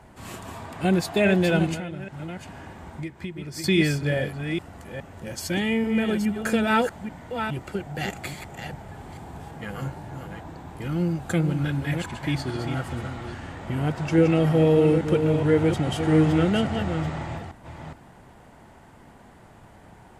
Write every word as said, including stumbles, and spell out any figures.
understanding that I'm trying to get people to see is that that same metal you cut out, you put back. You know, you don't come with nothing extra pieces or nothing. You don't have to drill no hole, put no rivets, no screws, no nothing.